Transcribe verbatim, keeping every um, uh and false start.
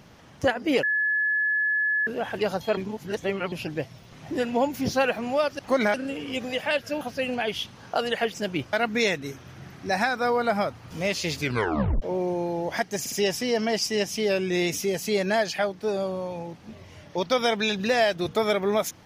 تعبير أحد يأخذ فرق مفلس ما يعبش به. المهم في صالح المواطن كلها يقضي حاجته وخاصة المعيشة، هذا اللي حاجتنا به. ربي يهدي لا هذا ولا هذا ماشي جديد، وحتى السياسية ماشي سياسية اللي سياسية ناجحة وتضرب للبلاد وتضرب المصر.